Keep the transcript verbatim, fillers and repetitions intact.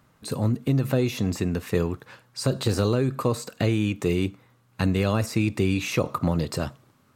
on innovations in the field, such as a low-cost A E D and the I C D shock monitor.